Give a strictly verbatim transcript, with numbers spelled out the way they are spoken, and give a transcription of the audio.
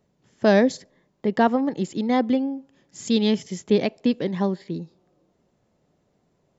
First, the Government is enabling seniors to stay active and healthy.